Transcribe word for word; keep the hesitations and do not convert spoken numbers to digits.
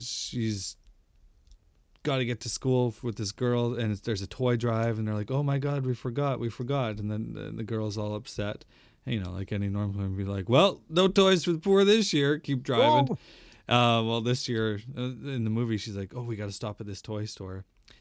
she's got to get to school with this girl, and there's a toy drive, and they're like, oh my God, we forgot, we forgot. And then and the girl's all upset. And, you know, like any normal would be like, well, no toys for the poor this year. Keep driving. Uh, well, this year uh, in the movie, she's like, oh, we got to stop at this toy store.